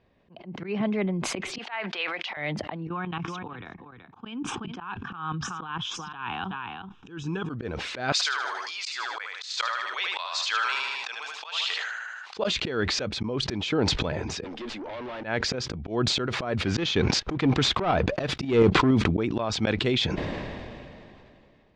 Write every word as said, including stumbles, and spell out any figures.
and three hundred sixty-five day returns on your next your order. order. Quince dot com slash style. There's never been a faster or easier way to start your weight loss journey than with PlushCare. PlushCare accepts most insurance plans and gives you online access to board-certified physicians who can prescribe F D A-approved weight loss medication.